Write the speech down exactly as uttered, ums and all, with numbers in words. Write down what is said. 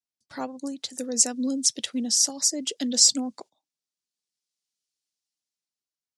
Probably to the resemblance between a sausage and a snorkel.